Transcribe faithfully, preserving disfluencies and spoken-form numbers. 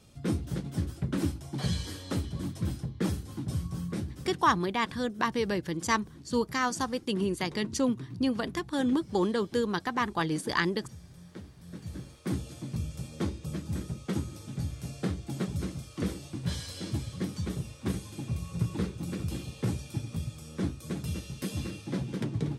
Kết quả mới đạt hơn ba phẩy bảy phần trăm, dù cao so với tình hình giải ngân chung nhưng vẫn thấp hơn mức vốn đầu tư mà các ban quản lý dự án được.